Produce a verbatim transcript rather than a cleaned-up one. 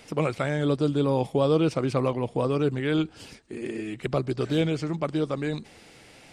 Bueno, están en el hotel de los jugadores, habéis hablado con los jugadores, Miguel, eh, ¿qué pálpito tienes? Es un partido también